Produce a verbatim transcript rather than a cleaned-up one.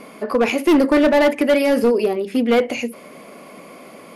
وبحس ان كل بلد كده ليها ذوق، يعني في بلاد تحس